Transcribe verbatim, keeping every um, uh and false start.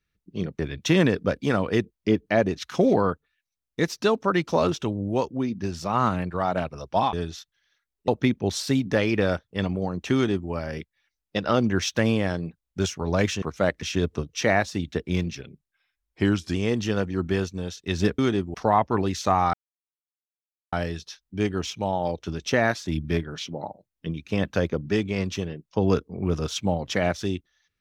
you know, didn't intend it, but you know, it, it at its core, it's still pretty close to what we designed right out of the box. Is help people see data in a more intuitive way and understand this relationship perfectionship of chassis to engine. Here's the engine of your business. Is it intuitive, properly sized, big or small, to the chassis, big or small? And you can't take a big engine and pull it with a small chassis.